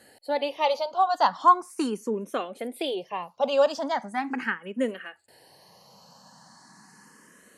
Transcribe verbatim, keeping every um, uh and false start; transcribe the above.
สวัสดีค่ะดิฉันโทรมาจากห้องสี่ศูนย์สองชั้นสี่ค่ะพอดีว่าดิฉันอยากจะแจ้งปัญหานิดนึงค่ะ